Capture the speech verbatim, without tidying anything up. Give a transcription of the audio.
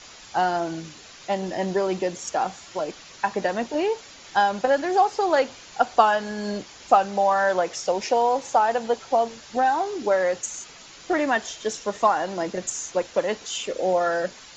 um, and, and really good stuff, like, academically. Um, but then there's also, like, a fun, fun, more, like, social side of the club realm, where it's pretty much just for fun. Like, it's, like, Quidditch or